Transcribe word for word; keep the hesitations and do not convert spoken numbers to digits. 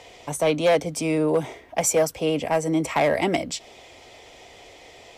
Last idea to do a sales page as an entire image.